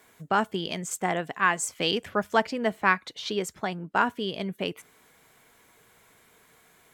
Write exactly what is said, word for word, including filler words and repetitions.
Buffy instead of as Faith, reflecting the fact she is playing Buffy in Faith's